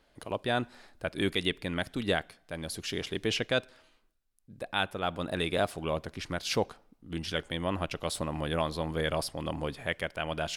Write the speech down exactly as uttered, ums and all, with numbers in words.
alapján, tehát ők egyébként meg tudják tenni a szükséges lépéseket, de általában elég elfoglaltak is, mert sok bűncselekmény van, ha csak azt mondom, hogy ransomware, azt mondom, hogy hacker támadás,